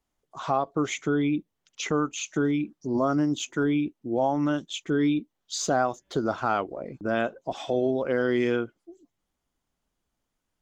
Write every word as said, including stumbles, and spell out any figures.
Hopper Street, Church Street, London Street, Walnut Street, south to the highway. That whole area